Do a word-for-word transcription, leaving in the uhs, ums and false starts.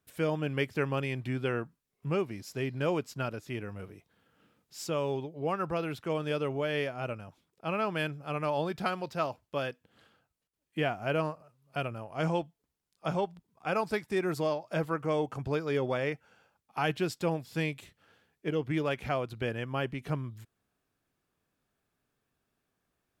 film and make their money and do their movies. They know it's not a theater movie. So Warner Brothers going the other way, I don't know. I don't know, man. I don't know. Only time will tell. But yeah, I don't I don't know. I hope I hope I don't think theaters will ever go completely away. I just don't think it'll be like how it's been. It might become